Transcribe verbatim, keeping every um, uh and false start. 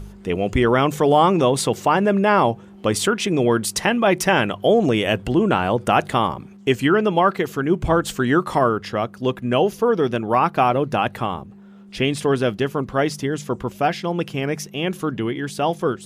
They won't be around for long, though, so find them now by searching the words ten by ten only at Blue Nile dot com. If you're in the market for new parts for your car or truck, look no further than rock auto dot com. Chain stores have different price tiers for professional mechanics and for do-it-yourselfers.